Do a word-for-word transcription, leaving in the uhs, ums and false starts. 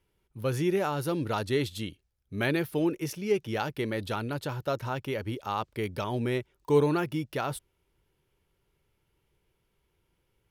وزیر اعظم راجیش جی، میں نے فون اس لیے کیا کہ میں جاننا چاہتا تھا کہ ابھی آپ کے گاؤں میں کورونا کی کیا